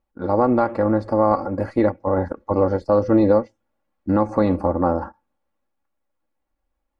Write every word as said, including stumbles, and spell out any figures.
La banda, que aún estaba de gira por, por los Estados Unidos, no fue informada.